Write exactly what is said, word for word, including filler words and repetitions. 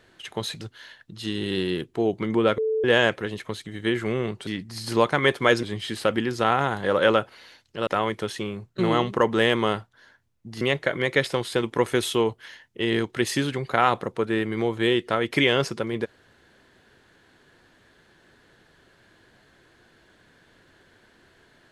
gente conseguir de, pô, me mudar com a mulher pra gente conseguir viver junto, de deslocamento, mais a gente se estabilizar, ela, ela, ela tal, então assim, não é um Hum, problema de minha, ca- minha questão sendo professor, eu preciso de um carro pra poder me mover e tal, e criança também